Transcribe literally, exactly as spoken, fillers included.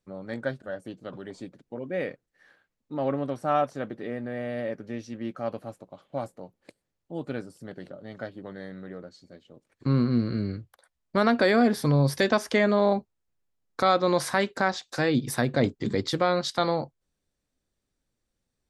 の年会費とか安いと多分嬉しいってところで、まあ、俺もとさーっと調べて エーエヌエー、えっと、ジェイシービー カードファストか、ファーストをとりあえず進めといた。年会費ごねん無料だし、最初。うんうんうん。まあなんかいわゆるそのステータス系のカードの最下位、最下位っていうか一番下の